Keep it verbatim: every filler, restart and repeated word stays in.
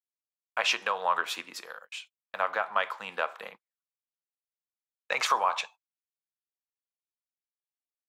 I should no longer see these errors. And I've got my cleaned up name. Thanks for watching.